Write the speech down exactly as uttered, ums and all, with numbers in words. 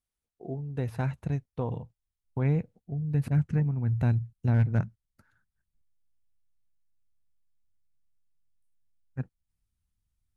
Un desastre todo. Fue un desastre monumental, la verdad.